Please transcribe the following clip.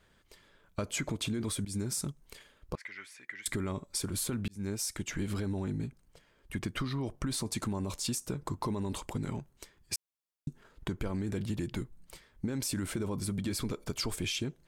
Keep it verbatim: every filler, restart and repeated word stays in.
As-tu continué dans ce business ? Parce que je sais que jusque-là, c'est le seul business que tu aies vraiment aimé. Tu t'es toujours plus senti comme un artiste que comme un entrepreneur. Et ça te permet d'allier les deux. Même si le fait d'avoir des obligations t'a toujours fait chier,